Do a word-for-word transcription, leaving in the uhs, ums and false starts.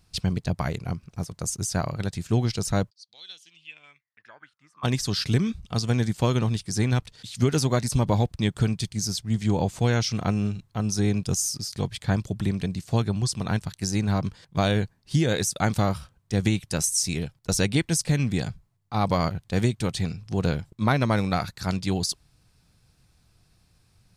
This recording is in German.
nicht mehr mit dabei. Ne? Also das ist ja relativ logisch, deshalb Spoiler sind hier, glaube ich, diesmal nicht so schlimm. Also wenn ihr die Folge noch nicht gesehen habt, ich würde sogar diesmal behaupten, ihr könnt dieses Review auch vorher schon an, ansehen. Das ist, glaube ich, kein Problem, denn die Folge muss man einfach gesehen haben, weil hier ist einfach der Weg das Ziel. Das Ergebnis kennen wir, aber der Weg dorthin wurde meiner Meinung nach grandios